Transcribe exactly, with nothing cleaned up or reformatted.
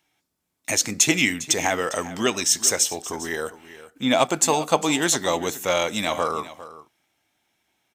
has continued to have a, a really successful career, you know, up until a couple of years ago with, uh, you know, her